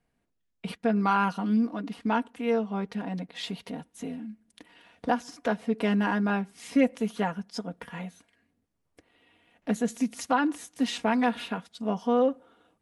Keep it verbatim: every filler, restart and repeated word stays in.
Ich bin Maren und ich mag dir heute eine Geschichte erzählen. Lass uns dafür gerne einmal vierzig Jahre zurückreisen. Es ist die zwanzigste Schwangerschaftswoche